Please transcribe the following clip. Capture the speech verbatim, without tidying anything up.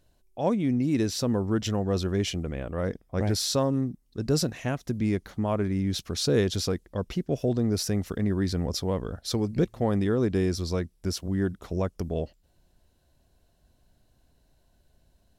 all you need is some original reservation demand, right? Like right. just some, it doesn't have to be a commodity use per se. It's just like, are people holding this thing for any reason whatsoever? So with Bitcoin, the early days was like this weird collectible.